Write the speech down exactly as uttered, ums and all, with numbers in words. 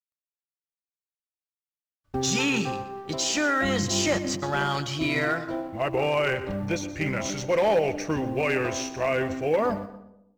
Gee, it sure is shit around here. My boy, this penis is what all true warriors strive for.